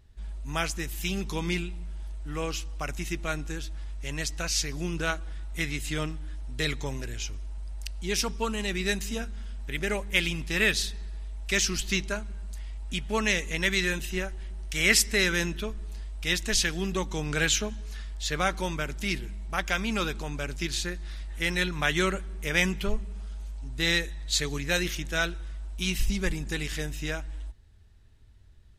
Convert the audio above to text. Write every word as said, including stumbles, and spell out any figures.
Más de cinco mil los participantes en esta segunda edición del Congreso. Y eso pone en evidencia, primero, el interés que suscita y pone en evidencia que este evento, que este segundo Congreso, se va a convertir, va camino de convertirse en el mayor evento de seguridad digital y ciberinteligencia